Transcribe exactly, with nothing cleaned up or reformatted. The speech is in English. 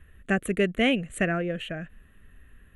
"That's a good thing," said Alyosha.